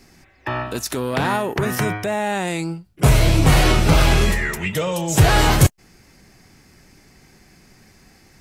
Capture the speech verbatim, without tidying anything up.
Let's go out with a bang. Here we go.